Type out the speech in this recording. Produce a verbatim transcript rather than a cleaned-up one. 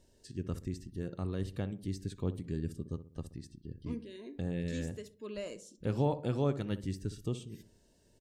και ταυτίστηκε, αλλά έχει κάνει κίστες κόκκιγκα, γι' αυτό τα, ταυτίστηκε. Okay. Ε, κίστες πολλές. Εγώ, εγώ έκανα κίστες, αυτός